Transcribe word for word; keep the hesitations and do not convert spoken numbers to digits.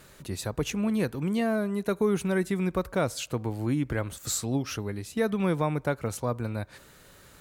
А почему нет? У меня не такой уж нарративный подкаст, чтобы вы прям вслушивались. Я думаю, вам и так расслабленно